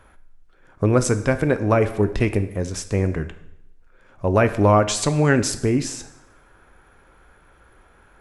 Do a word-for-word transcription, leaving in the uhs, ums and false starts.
unless a definite life were taken as a standard, a life lodged somewhere in space.